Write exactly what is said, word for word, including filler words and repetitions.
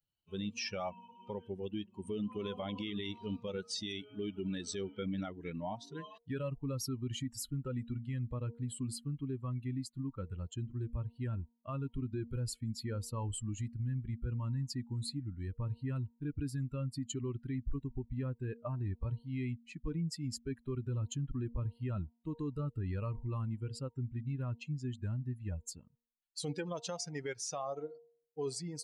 venit și a propovăduit cuvântul Evangheliei Împărăției lui Dumnezeu pe meleagurile noastre. Ierarhul a săvârșit Sfânta Liturghie în paraclisul Sfântul Evanghelist Luca de la Centrul Eparhial. Alături de preasfinția sa au slujit membrii permanenței Consiliului Eparhial, reprezentanții celor trei protopopiate ale eparhiei și părinții inspectori de la Centrul Eparhial. Totodată, ierarhul a aniversat împlinirea a cincizeci de ani de viață. Suntem la ceas aniversar, o zi